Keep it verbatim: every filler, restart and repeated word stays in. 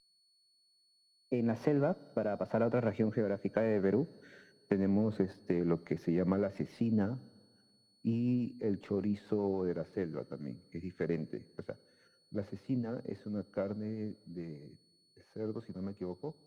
En la selva, para pasar a otra región geográfica de Perú, tenemos este, lo que se llama la cecina y el chorizo de la selva también, que es diferente. O sea, la cecina es una carne de cerdo, si no me equivoco,